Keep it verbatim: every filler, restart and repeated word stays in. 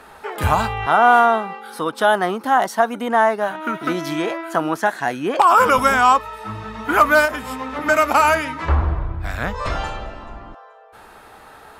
क्या? हाँ, सोचा नहीं था ऐसा भी दिन आएगा। लीजिए समोसा खाइए। पागल हो गए आप? रमेश मेरा भाई है?